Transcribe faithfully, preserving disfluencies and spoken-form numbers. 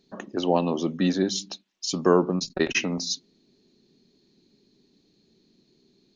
Park is one of the busiest suburban stations.